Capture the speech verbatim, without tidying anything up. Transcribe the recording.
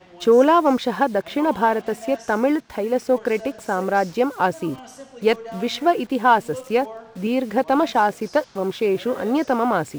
चोलावंशः दक्षिणभारतस्य तमिळ् थैलसोक्रेटिक् साम्राज्यम् आसीत्, यत् विश्व इतिहासस्य दीर्घतमशासित वंशेषु अन्यतमम् आसीत्।